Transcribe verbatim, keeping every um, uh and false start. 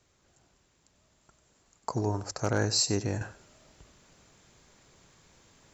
клон вторая серия